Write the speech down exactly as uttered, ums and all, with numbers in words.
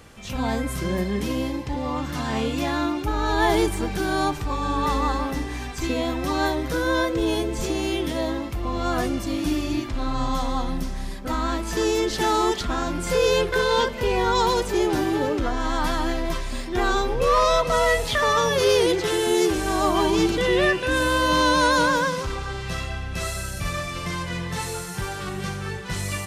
穿森林过海洋，来自各方，千万个年轻人欢聚一堂，拉起手，唱起歌，跳起舞来，让我们唱一支又一支歌。